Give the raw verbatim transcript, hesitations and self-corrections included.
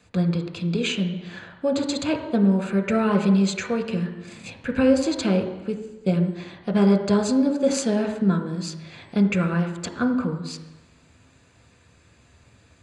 Splendid condition, wanted to take them all for a drive in his troika, proposed to take with them about a dozen of the serf mummers and drive to Uncle's.